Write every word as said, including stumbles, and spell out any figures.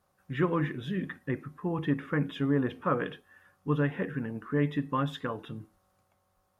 Georges Seuc, a purported French surrealist poet, was a heteronym created by Skelton.